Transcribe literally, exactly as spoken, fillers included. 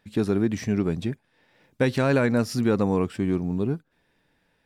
yazarı ve düşünürü bence. Belki hala inansız bir adam olarak söylüyorum bunları.